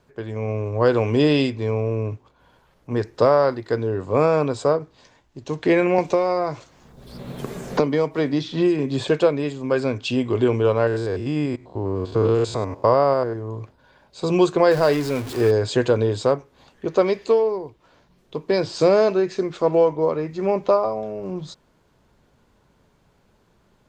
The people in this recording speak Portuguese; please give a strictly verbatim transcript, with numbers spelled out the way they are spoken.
um Iron Maiden, um Metallica, Nirvana, sabe? E tô querendo montar também uma playlist de, de sertanejos mais antigos ali, o Milionários é Rico, Zé Sampaio, essas músicas mais raiz é, sertanejas, sabe? Eu também tô, tô pensando aí que você me falou agora aí de montar uns